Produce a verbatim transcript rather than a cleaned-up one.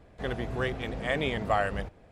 Going to be great in any environment.